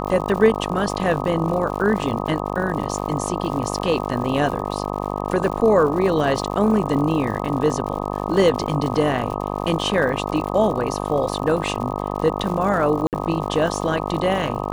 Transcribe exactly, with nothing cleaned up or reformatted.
that the rich must have been more urgent and earnest in seeking escape than the others, for the poor realized only the near and visible, lived in today, and cherished the always false notion that tomorrow would be just like today.